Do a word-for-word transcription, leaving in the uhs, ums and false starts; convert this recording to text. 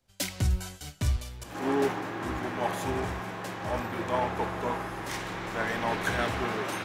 Gros nouveau morceau, rentre dedans, toc toc, faire une entrée un peu